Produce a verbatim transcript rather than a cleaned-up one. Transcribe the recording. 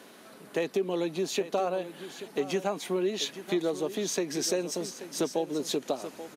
të etimologjisë shqiptare e gjithanshmërisht filozofisë së ekzistencës së popullit shqiptar.